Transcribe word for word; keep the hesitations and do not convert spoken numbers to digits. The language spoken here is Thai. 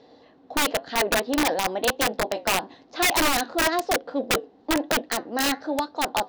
คุยกับใครโดยที่เหมือนเราไม่ได้เตรียมตัวไปก่อนใช่อันนี้คือล่าสุดคือแบบมันอึดอัดมากคือว่าก่อนออก